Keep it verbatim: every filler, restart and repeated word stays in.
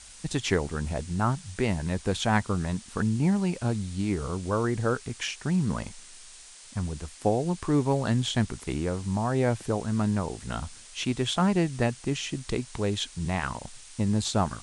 The children had not been at the sacrament for nearly a year worried her extremely, and with the full approval and sympathy of Marya Philimonovna, she decided that this should take place now, in the summer.